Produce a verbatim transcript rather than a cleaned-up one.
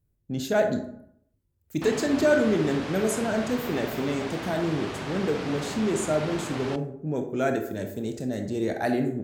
Nishaɗi. Fitaccen jarumin nan na masana'antar fina-finai ta Kannywood wanda kuma shi ne sabon shugaban hukumar kula da fina-finai ta Najeriya Ali Nuhu